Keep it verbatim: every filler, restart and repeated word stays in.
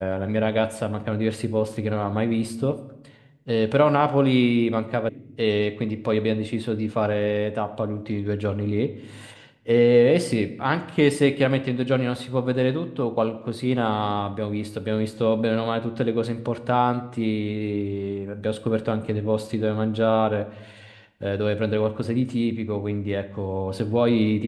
Eh, la mia ragazza mancavano diversi posti che non aveva mai visto, eh, però Napoli mancava e quindi poi abbiamo deciso di fare tappa gli ultimi due giorni lì. E, e sì, anche se chiaramente in due giorni non si può vedere tutto, qualcosina abbiamo visto, abbiamo visto bene o male tutte le cose importanti, abbiamo scoperto anche dei posti dove mangiare, eh, dove prendere qualcosa di tipico, quindi ecco, se vuoi